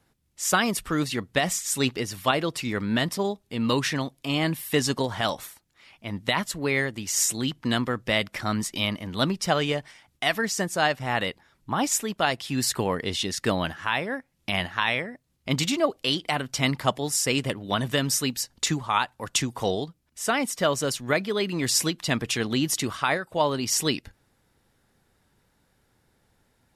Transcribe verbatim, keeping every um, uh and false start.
Science proves your best sleep is vital to your mental, emotional, and physical health. And that's where the Sleep Number bed comes in. And let me tell you, ever since I've had it, my sleep I Q score is just going higher and higher. And did you know eight out of ten couples say that one of them sleeps too hot or too cold? Science tells us regulating your sleep temperature leads to higher quality sleep.